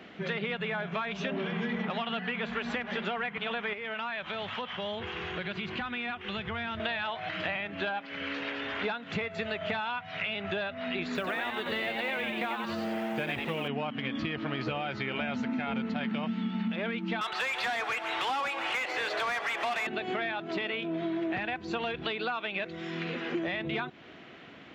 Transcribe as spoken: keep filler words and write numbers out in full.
to hear the ovation, and one of the biggest receptions I reckon you'll ever hear in A F L football, because he's coming out to the ground now, and uh, young Ted's in the car, and uh, he's surrounded there. There he comes. Danny Crawley wiping a tear from his eye as he allows the car to take off. There he comes, E J Whitten, blowing kisses to everybody in the crowd, Teddy, and absolutely loving it. And young